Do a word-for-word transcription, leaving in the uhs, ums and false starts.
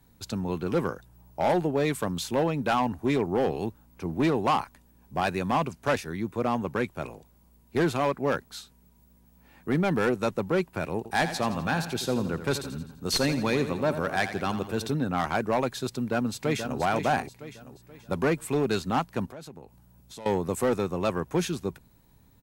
system will deliver, all the way from slowing down wheel roll to wheel lock by the amount of pressure you put on the brake pedal. Here's how it works. Remember that the brake pedal acts on the master cylinder piston the same way the lever acted on the piston in our hydraulic system demonstration a while back. The brake fluid is not compressible, so the further the lever pushes the